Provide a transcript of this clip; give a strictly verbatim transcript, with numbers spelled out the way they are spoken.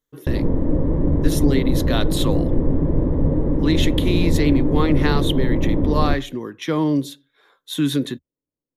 thing. This lady's got soul. Alicia Keys, Amy Winehouse, Mary J. Blige, Norah Jones, Susan Tadeo.